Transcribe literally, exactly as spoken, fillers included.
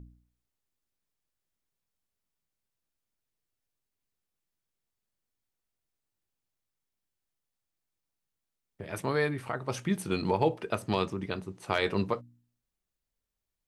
Ja, erstmal wäre ja die Frage, was spielst du denn überhaupt erstmal so die ganze Zeit? Und wa-